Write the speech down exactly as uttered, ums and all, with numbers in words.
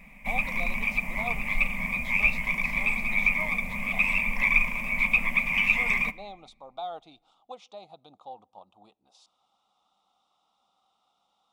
All the delegates, without exception, expressed themselves in the strongest passion concerning the nameless barbarity which they had been called upon to witness.